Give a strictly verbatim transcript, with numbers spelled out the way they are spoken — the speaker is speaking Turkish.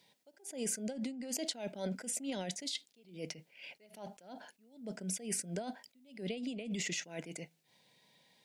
Vaka sayısında dün göze çarpan kısmi artış geriledi. Vefatta yoğun bakım sayısında düne göre yine düşüş var dedi.